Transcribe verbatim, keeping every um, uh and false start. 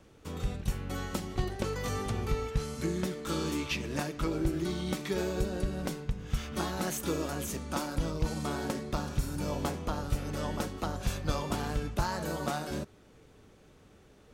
Bucolique, l'alcoolique, pastoral, c'est pas normal, pas normal, pas normal, pas normal, pas normal.